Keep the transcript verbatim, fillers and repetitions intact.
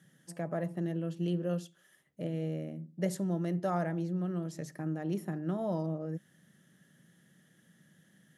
que aparecen en los libros eh, de su momento ahora mismo nos escandalizan, ¿no? O